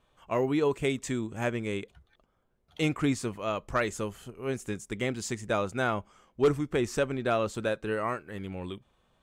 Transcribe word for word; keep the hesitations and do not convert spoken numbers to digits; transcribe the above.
Are we okay to having a increase of uh, price? So, for instance, the games are sixty dollars now. What if we pay seventy dollars so that there aren't any more loot?